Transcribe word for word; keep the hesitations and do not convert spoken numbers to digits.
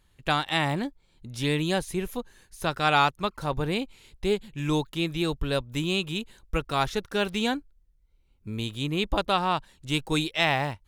तां हैन जेह्ड़ियां सिर्फ सकारात्मक खबरें ते लोकें दियें उपलब्धियें गी प्रकाशत करदियां न? मिगी नेईं पता हा जे कोई है।